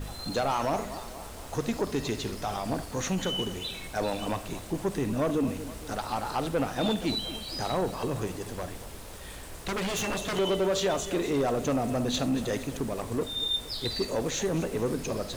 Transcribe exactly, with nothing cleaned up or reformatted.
যারা আমার ক্ষতি করতে চেয়েছিল তারা আমার প্রশংসা করবে এবং আমাকে কুপথে নেওয়ার জন্য তারা আর আসবে না, এমনকি তারাও ভালো হয়ে যেতে পারে। তবে এই সমস্ত জগতবাসী, আজকের এই আলোচনা আপনাদের সামনে যাই কিছু বলা হলো, এতে অবশ্যই আমরা এভাবে চলা